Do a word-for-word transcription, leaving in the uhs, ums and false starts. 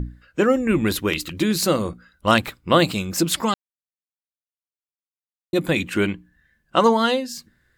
There are numerous ways to do so, like liking, subscribing, a patron. Otherwise,